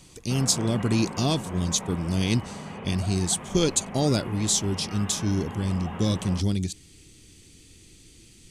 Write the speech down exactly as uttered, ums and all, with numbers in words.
and celebrity of Lunsford Lane, and he has put all that research into a brand new book. And joining us